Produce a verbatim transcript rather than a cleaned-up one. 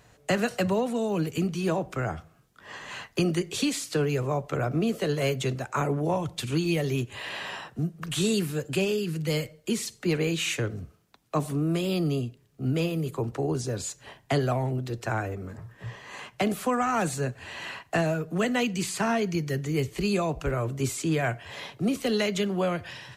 Above all, in the opera, in the history of opera, myth and legend are what really give, gave the inspiration of many, many composers along the time. And for us, uh, when I decided that the three opera of this year, myth and legend were